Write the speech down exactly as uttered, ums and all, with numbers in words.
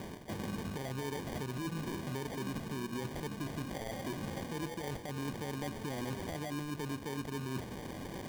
per avere servizi borse di studio certificati, richiesta di informazione, pagamento di contributi.